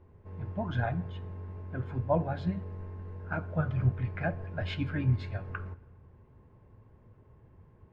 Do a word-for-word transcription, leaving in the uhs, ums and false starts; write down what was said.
En pocs anys, el futbol base ha quadruplicat la xifra inicial.